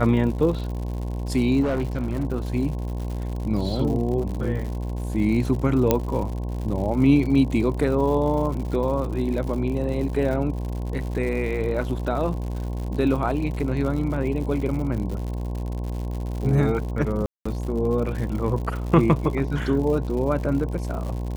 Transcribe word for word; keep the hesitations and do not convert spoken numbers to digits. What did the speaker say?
avistamientos. Sí, de avistamientos, sí. No, súper. Sí, súper loco. No, mi, mi tío quedó, todo, y la familia de él quedaron este, asustados de los aliens que nos iban a invadir en cualquier momento. Uh, pero estuvo re loco. Sí, eso estuvo, estuvo bastante pesado.